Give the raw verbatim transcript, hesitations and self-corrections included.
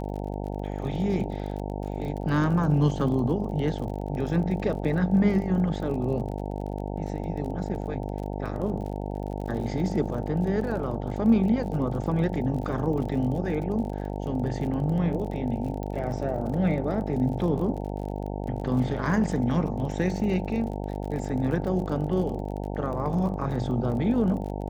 Oye, eh, nada más nos saludó y eso. Yo sentí que apenas medio nos saludó y, se- y de una se fue. Claro, ahí sí se puede atender a la otra familia. Como la otra familia tiene un carro último modelo, son vecinos nuevos, tienen casa nueva, tienen todo. Entonces, ah, el señor, no sé si es que el señor está buscando trabajo a Jesús David o no.